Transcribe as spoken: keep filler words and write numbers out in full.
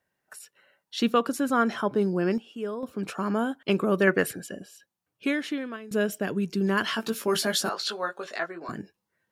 She focuses on helping women heal from trauma and grow their businesses. Here she reminds us that we do not have to force ourselves to work with everyone.